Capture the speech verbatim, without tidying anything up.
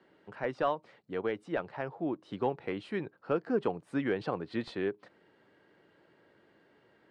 开销，也为寄养看护提供培训和各种资源上的支持。